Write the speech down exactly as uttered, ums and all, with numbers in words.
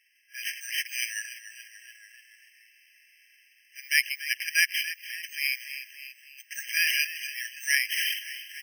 making the connection between provision and grace.